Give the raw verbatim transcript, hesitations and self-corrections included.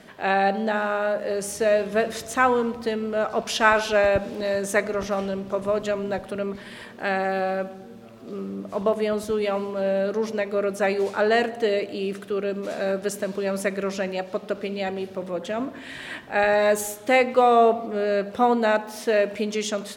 Na, w całym tym obszarze zagrożonym powodzią, na którym obowiązują różnego rodzaju alerty i w którym występują zagrożenia podtopieniami i powodzią. Z tego ponad pięćdziesiąt